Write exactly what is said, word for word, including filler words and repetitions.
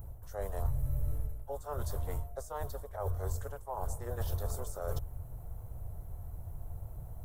training. Alternatively, a scientific outpost could advance the initiative's research.